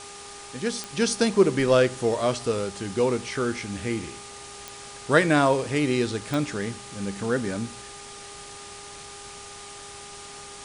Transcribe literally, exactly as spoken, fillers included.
And just, just think what it would be like for us to, to go to church in Haiti. Right now, Haiti is a country in the Caribbean